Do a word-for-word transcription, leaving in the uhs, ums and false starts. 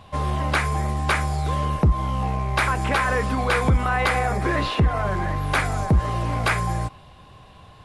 I gotta do it with my ambition.